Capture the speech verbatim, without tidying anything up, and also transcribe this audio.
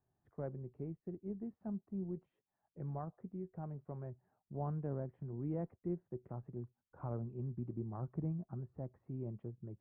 describing the case study, is this something which a marketer coming from a one direction reactive, the classical coloring in B two B marketing, unsexy and just make